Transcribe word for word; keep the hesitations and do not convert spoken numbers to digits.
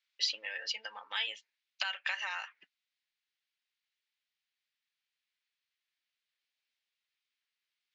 sí me veo siendo mamá y estar casada.